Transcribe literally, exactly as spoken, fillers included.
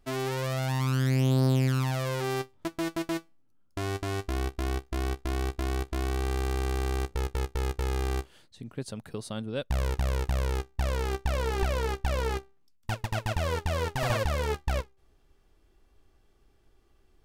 So you can create some cool sounds with it.